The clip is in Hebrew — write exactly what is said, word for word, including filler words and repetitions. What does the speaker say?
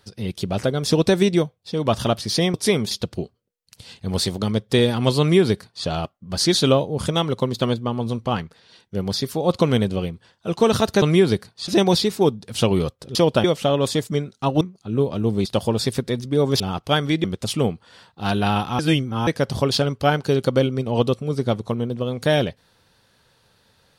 קיבלת גם שירותי וידאו, שהיו בהתחלה בסיסיים, רוצים שתפרו. הם הוסיפו גם את אמזון מיוזיק, שהבסיס שלו הוא חינם לכל משתמש באמזון פריים, והם הוסיפו עוד כל מיני דברים. על כל אחד כזה מיוזיק, שזה הם הוסיפו עוד אפשרויות. אפשר להוסיף מין ערוץ, עלו, עלו, ואתה יכול להוסיף את אייץ' בי או והפריים וידאו בתשלום. על המוזיקה, אתה יכול לשלם פריים כדי לקבל מין הורדות מוזיקה וכל מיני דברים כאלה.